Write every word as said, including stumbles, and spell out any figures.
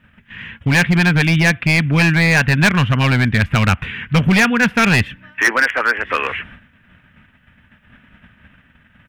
Julián Jiménez Velilla, que vuelve a atendernos amablemente hasta ahora. Don Julián, buenas tardes. Sí, buenas tardes a todos.